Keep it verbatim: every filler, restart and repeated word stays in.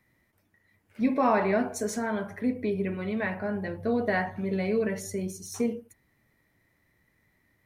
Juba oli otsa saanud gripihirmu nime kandev toode, mille juures seisis silt.